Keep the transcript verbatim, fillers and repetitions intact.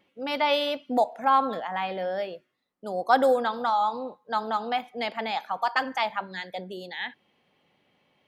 ไม่ได้บกพร่องหรืออะไรเลยหนูก็ดูน้องๆน้องๆในแผนกเขาก็ตั้งใจทำงานกันดีนะ